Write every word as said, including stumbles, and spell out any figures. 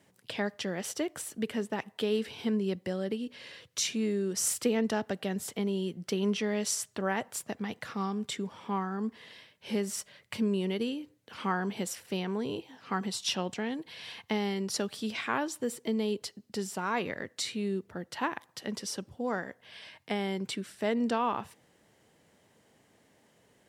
characteristics, because that gave him the ability to stand up against any dangerous threats that might come to harm his community, harm his family, harm his children. And so he has this innate desire to protect and to support and to fend off.